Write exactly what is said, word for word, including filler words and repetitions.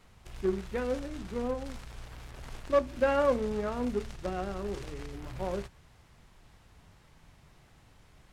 through Jelly Grove. Look down yonder valley, my horse